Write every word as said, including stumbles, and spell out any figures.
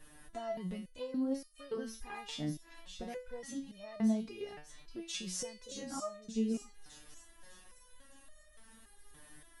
that had been aimless, fruitless passion, but at present he had an idea, which she scented in all her being.